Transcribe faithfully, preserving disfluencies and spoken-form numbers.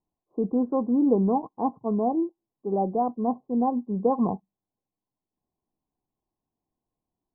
C'est aujourd'hui le nom informel de la Garde nationale du Vermont.